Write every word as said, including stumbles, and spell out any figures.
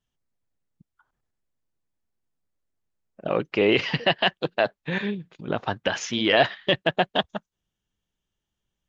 Ok. La, la fantasía.